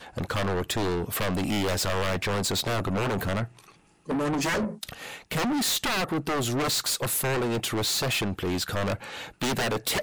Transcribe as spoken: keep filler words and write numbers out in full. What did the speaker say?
And Connor O'Toole from the E S R I joins us now. Good morning, Connor. Good morning, Joe. Can we start with those risks of falling into recession, please, Connor? Be that a, te-